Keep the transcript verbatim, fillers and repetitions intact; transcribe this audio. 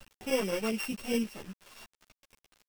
corner when she came from.